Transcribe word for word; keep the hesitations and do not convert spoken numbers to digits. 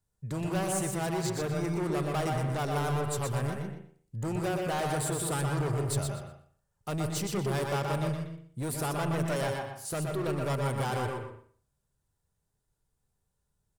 डुङ्गा सिफारिस गरिएको लम्बाइभन्दा लामो छ भने डुङ्गा प्रायजसो साँघुरो हुन्छ अनि छिटो भए तापनि यो सामान्यतया सन्तुलन गर्न गाह्रो